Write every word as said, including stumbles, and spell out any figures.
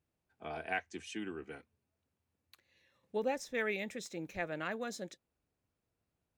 uh, active shooter event. Well, that's very interesting, Kevin. I wasn't